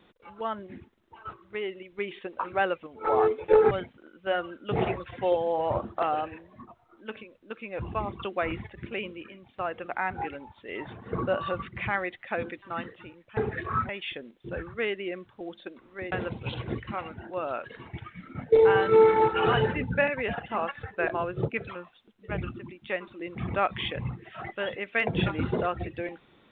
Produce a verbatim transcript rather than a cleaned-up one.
one really recent and relevant one was them looking for um, looking looking at faster ways to clean the inside of ambulances that have carried COVID nineteen patients. So really important, really relevant current work. And I did various tasks there. I was given a relatively gentle introduction, but eventually started doing